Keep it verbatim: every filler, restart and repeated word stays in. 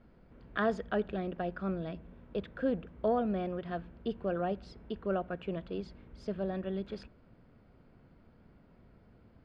As outlined by Connolly, it could, all men would have equal rights, equal opportunities, civil and religious.